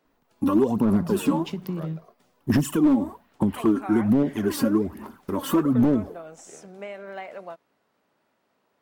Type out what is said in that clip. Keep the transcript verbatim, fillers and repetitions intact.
dans nos représentations, justement, entre le bon et le salon. Alors soit le bon